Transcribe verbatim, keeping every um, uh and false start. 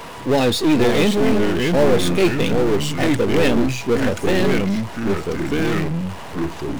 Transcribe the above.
was either entering or escaping at the rim with a fin